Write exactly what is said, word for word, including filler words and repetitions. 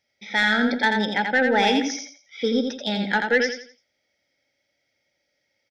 found on the upper legs, feet, and upper